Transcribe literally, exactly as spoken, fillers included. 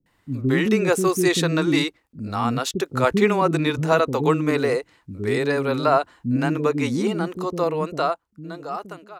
Building ಅಸೋಸಿಯೇಷನ್ನಲ್ಲಿ ನಾನಷ್ಟ್ ಕಠಿಣ್ವಾದ್ ನಿರ್ಧಾರ ತಗೊಂಡ್ಮೇಲೆ ಬೇರೆಯವ್ರೆಲ್ಲ ನನ್ ಬಗ್ಗೆ ಏನ್ ಅನ್ಕೋತಾರೋ ಅಂತ ನಂಗ್ ಆತಂಕ.